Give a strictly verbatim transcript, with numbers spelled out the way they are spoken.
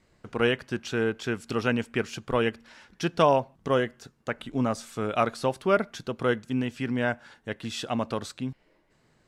projekty, czy, czy wdrożenie w pierwszy projekt, czy to projekt taki u nas w Arc Software, czy to projekt w innej firmie jakiś amatorski?